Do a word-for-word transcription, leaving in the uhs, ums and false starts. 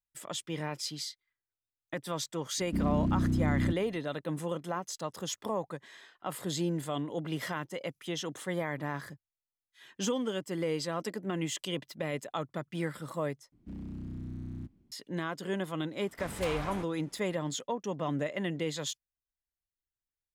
aspiraties. Het was toch zeker al acht jaar geleden dat ik hem voor het laatst had gesproken, afgezien van obligate appjes op verjaardagen. Zonder het te lezen had ik het manuscript bij het oud papier gegooid. Na het runnen van een eetcafé, handel in tweedehands autobanden en een desastreuze